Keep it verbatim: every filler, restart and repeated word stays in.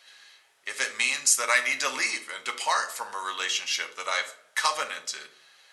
if it means that I need to leave and depart from a relationship that I've covenanted